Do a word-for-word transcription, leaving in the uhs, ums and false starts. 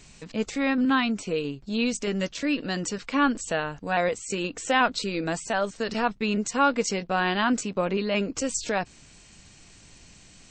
Yttrium ninety, used in the treatment of cancer, where it seeks out tumor cells that have been targeted by an antibody linked to strep.